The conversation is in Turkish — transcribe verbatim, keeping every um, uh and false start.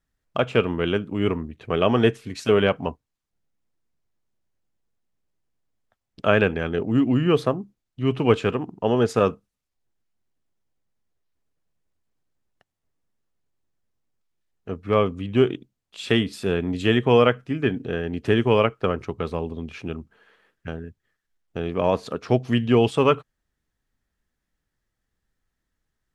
Açarım böyle uyurum büyük ihtimalle ama Netflix'te öyle yapmam. Aynen yani uyu uyuyorsam YouTube açarım ama mesela ya video şey e, nicelik olarak değil de e, nitelik olarak da ben çok azaldığını düşünüyorum. Yani, yani az- çok video olsa da